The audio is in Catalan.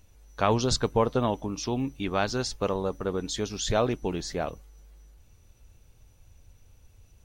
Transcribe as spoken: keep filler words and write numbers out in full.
Causes que porten al consum i bases per a la prevenció social i policial.